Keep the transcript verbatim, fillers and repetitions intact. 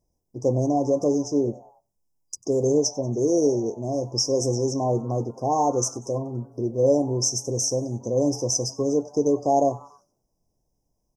E também não adianta a gente querer responder, né, pessoas às vezes mal, mal educadas, que estão brigando, se estressando em trânsito, essas coisas, porque daí o cara